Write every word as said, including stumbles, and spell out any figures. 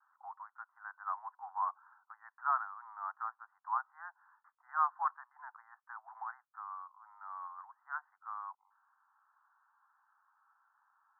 autoritățile de la Moscova e clară în această situație. Știa foarte bine că este urmărit în Rusia și că